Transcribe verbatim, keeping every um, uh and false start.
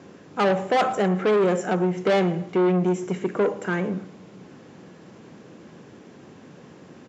Our thoughts and prayers are with them during this difficult time.